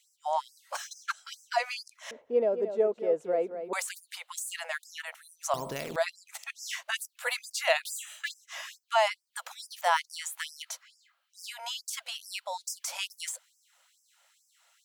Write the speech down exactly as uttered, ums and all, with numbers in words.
I mean, you know, you the, know joke the joke is, right? right? Where some people sit in their padded rooms all day, right? That's pretty much it. But the point of that is that you need to be able to take this